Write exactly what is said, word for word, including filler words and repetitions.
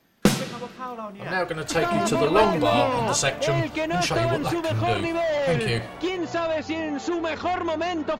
I'm now going to take you to the long bar of the section and show you what that can do. Thank you. ¿Quién sabe si en su mejor momento